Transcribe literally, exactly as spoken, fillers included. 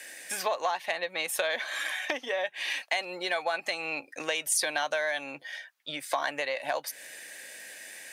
this is what life handed me. So, yeah. And, you know, one thing leads to another and you find that it helps.